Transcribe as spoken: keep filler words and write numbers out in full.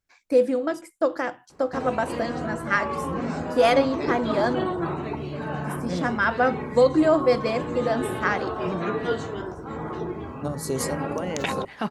Teve uma que, toca, que tocava bastante nas rádios, que era em italiano, que se chamava Voglio vederti danzare. Não sei se eu não conheço.